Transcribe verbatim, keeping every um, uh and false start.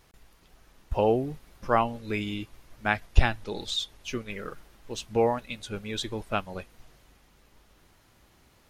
Paul Brownlee McCandless, Junior was born into a musical family.